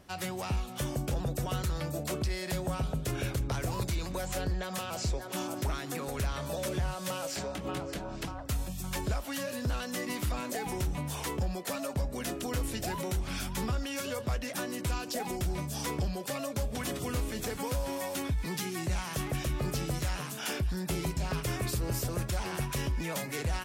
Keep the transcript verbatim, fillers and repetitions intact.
abewa omukwano ngukuterewa balungi mbwaza namaso mwanyola mola maso lafu yeri nani refundable omukwano gwo guli profitable mami yo your body untouchable omukwano gwo guli profitable ngira ngira mbita sosoda nyongera